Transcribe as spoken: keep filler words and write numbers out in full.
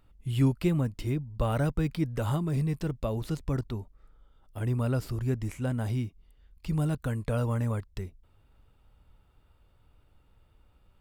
यू.के.मध्ये बारापैकी दहा महिने तर पाऊसच पडतो आणि मला सूर्य दिसला नाही की मला कंटाळवाणे वाटते.